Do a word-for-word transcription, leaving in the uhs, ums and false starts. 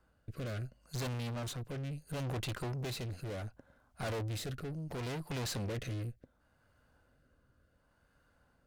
फोरा जोंनि मावसाफोरनि रोंगौथिखौ बेसेन होआ आरो बिसोरखौ गले गले सोंबाय थायो।